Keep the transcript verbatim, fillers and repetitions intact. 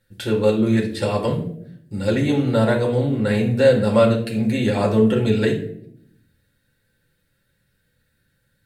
வல்லுயிர் சாபம் நலியும் நரகமும் நைந்த நமனுக்கிங்கு யாதொன்றும் இல்லை.